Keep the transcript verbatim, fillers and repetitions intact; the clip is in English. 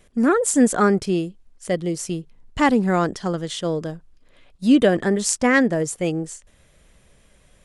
"Nonsense, Auntie," said Lucy, patting her Aunt Tulliver's shoulder. "You don't understand those things."